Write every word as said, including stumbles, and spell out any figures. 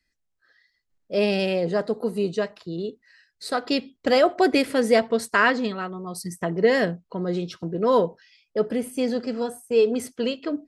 É, já tô com o vídeo aqui. Só que para eu poder fazer a postagem lá no nosso Instagram, como a gente combinou, eu preciso que você me explique um